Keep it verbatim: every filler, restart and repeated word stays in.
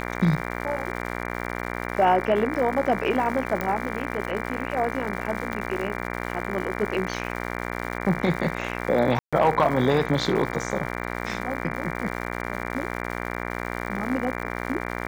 إمم. فكلمت ماما طب إيه العمل، طب هاعمل إيه؟ كانت قالت لي روحي اقعدي عند حد من الجيران لحد ما القطة تمشي. يعني حاجة أوقع من اللي هي تمشّي القطة الصراحة. بالضبط، بالضبط. المهم جات أختي